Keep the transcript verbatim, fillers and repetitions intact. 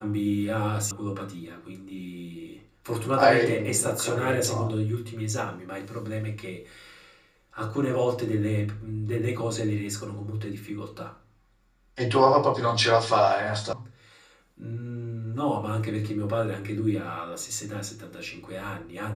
ha siculopatia, quindi fortunatamente ah, è, è stazionaria secondo gli ultimi esami, ma il problema è che alcune volte delle, delle cose le riescono con molte difficoltà. E tua mamma proprio non ce la fa, eh? Sta... Mm, no, ma anche perché mio padre, anche lui ha la stessa età, settantacinque anni,